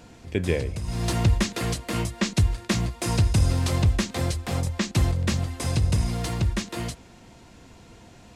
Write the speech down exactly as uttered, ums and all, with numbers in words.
the day.